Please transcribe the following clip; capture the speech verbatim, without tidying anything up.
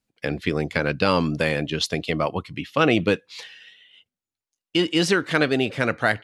and feeling kind of dumb than just thinking about what could be funny. But is, is there kind of any kind of pra-